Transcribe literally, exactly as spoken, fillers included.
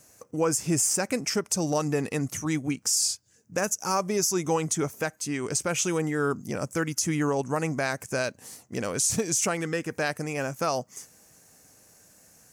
was his second trip to London in three weeks. That's obviously going to affect you, especially when you're, you know, a thirty-two-year-old running back that, you know, is, is trying to make it back in the N F L.